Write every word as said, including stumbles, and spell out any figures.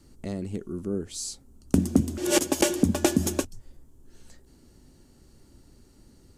and hit reverse.